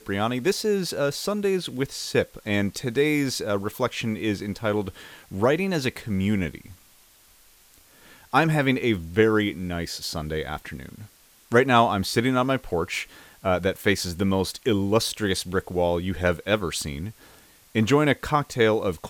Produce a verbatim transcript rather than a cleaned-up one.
Cipriani. This is uh, Sundays with Cip, and today's uh, reflection is entitled Writing as a Community. I'm having a very nice Sunday afternoon. Right now, I'm sitting on my porch uh, that faces the most illustrious brick wall you have ever seen, enjoying a cocktail of